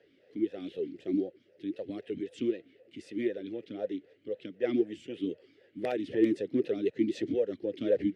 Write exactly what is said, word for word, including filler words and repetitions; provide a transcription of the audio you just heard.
come tanto siamo trentaquattro persone che si viene dalle contonate, però che abbiamo vissuto varie esperienze al contonato e quindi si può raccontare più